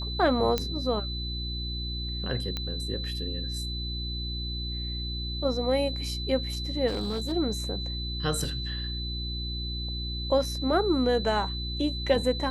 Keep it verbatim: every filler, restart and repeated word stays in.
Kolay mı olsun zor mu? Fark etmez. Yapıştır gelsin. O zaman yakış, yapıştırıyorum. Hazır mısın? Hazırım. Osmanlı'da ilk gazete